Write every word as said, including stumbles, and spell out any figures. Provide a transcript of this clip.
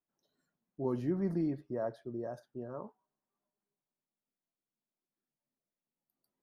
Would you believe he actually asked me out?